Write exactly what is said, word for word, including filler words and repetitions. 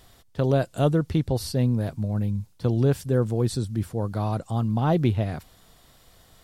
to let other people sing that morning, to lift their voices before God on my behalf.